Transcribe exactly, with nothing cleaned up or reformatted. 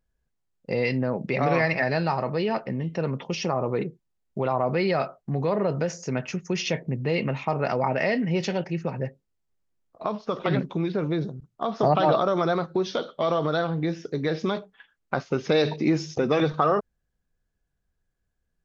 آه، انه بيعملوا اه. يعني اعلان لعربيه، ان انت لما تخش العربيه والعربيه مجرد بس ما تشوف وشك متضايق من الحر او عرقان، هي تشغل تكييف لوحدها. ابسط حاجه في إن- الكمبيوتر فيجن، ابسط حاجه، اه. قرا ملامح وشك، قرا ملامح جس... جسمك، حساسات تقيس درجه حراره.